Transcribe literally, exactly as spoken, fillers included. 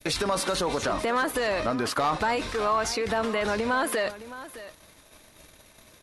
知ってますか、しょうこちゃん。知ってます。何ですか？バイクを集団で乗ります。